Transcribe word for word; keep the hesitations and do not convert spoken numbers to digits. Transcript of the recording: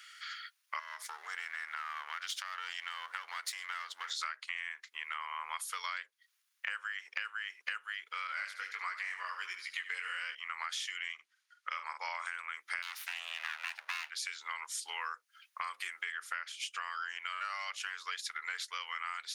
uh, for winning. And um, I just try to, you know, help my team out as much as I can. You know, um, I feel like every every every uh, aspect of my game I really need to get better at. You know, my shooting, uh, my ball handling, passing, you know, making better decisions on the floor, um, getting bigger, faster, stronger. You know, that all translates to the next level, and I understand